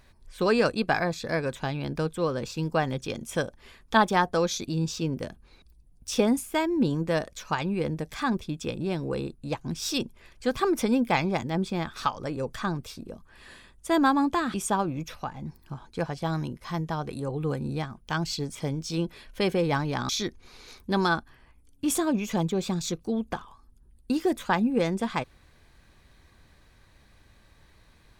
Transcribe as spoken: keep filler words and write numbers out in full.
所有一百二十二个船员都做了新冠的检测，大家都是阴性的。前三名的船员的抗体检验为阳性，就他们曾经感染，他们现在好了，有抗体哦。在茫茫大海一艘渔船哦，就好像你看到的游轮一样，当时曾经沸沸扬扬是，那么一艘渔船就像是孤岛，一个船员在海